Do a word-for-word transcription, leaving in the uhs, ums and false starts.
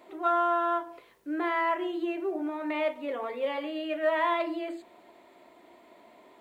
Toi, mariez-vous, mon maître, Guélon, lire, lire, lire,